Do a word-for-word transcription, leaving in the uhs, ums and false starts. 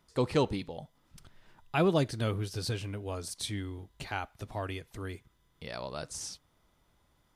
Go kill people. I would like to know whose decision it was to cap the party at three. Yeah, well, that's